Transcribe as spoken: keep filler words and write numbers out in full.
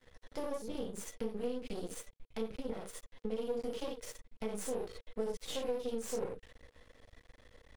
Those beans and green peas and peanuts made into cakes and served with sugarcane syrup.